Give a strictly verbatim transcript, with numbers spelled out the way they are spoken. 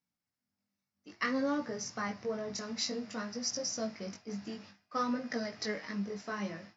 The analogous bipolar junction transistor circuit is the common collector amplifier.